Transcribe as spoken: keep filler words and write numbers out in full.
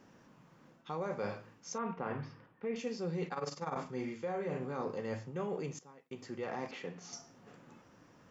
However, sometimes patients who hit our staff may be very unwell and have no insight into their actions.